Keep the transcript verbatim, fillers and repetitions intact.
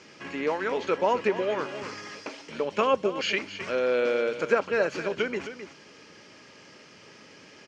Les Orioles de Baltimore l'ont embauché, euh, c'est-à-dire après la saison deux mille.